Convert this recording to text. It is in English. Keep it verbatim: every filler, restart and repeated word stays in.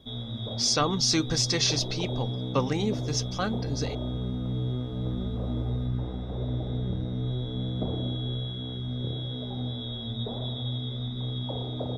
Some superstitious people believe this plant is a